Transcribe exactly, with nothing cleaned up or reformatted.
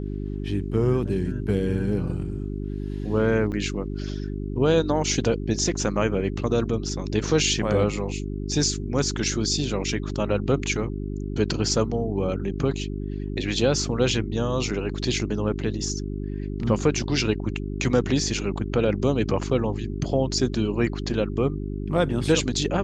J'ai peur d'être père. Ouais, oui, je vois. Ouais, non, je suis d'ac- mais tu sais que ça m'arrive avec plein d'albums, ça. Des fois, je sais pas, Ouais. genre, je- tu sais, moi, ce que je fais aussi, genre, j'écoute un album, tu vois, peut-être récemment ou à l'époque, et je me dis, ah, ce son-là, j'aime bien, je vais le réécouter, je le mets dans ma playlist. Et Mm. parfois, du coup, je réécoute que ma playlist et je réécoute pas l'album, et parfois, l'envie me prend, tu sais, de réécouter l'album. Ouais, bien Et là, sûr. je me dis, ah,